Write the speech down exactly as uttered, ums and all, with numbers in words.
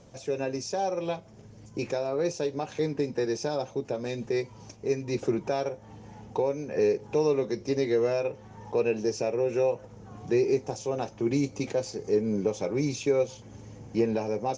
racionalizarla y cada vez hay más gente interesada justamente en disfrutar con eh, todo lo que tiene que ver con el desarrollo de estas zonas turísticas, en los servicios y en las demás